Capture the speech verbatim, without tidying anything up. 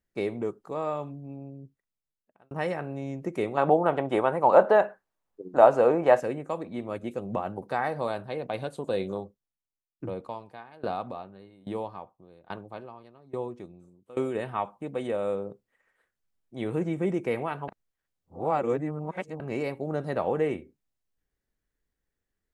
Kiệm được có, ưm anh thấy anh tiết kiệm ra bốn năm trăm triệu anh thấy còn ít á. Lỡ sử giả sử như có việc gì mà chỉ cần bệnh một cái thôi anh thấy là bay hết số tiền luôn. Ừm. Rồi con cái lỡ bệnh thì vô học rồi anh cũng phải lo cho nó vô trường tư để học, chứ bây giờ nhiều thứ chi phí đi kèm quá anh hông ủa, rồi đi anh nghĩ em cũng nên thay đổi đi.